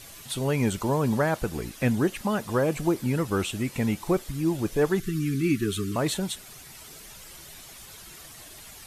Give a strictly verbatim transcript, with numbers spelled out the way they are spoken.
Counseling is growing rapidly, and Richmont Graduate University can equip you with everything you need as a licensed